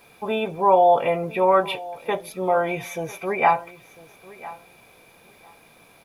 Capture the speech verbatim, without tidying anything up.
lead role in George Fitzmaurice's three-act